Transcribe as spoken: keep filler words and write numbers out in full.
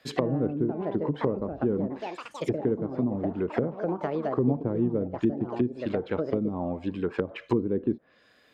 Juste pardon, là, je te, je te coupe sur la partie euh, est-ce que la personne a envie de le faire? Comment tu arrives à, Comment à détecter si la personne a envie de le faire? Tu poses la question.